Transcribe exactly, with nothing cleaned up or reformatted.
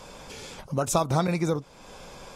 but सावधान रहने की जरूरत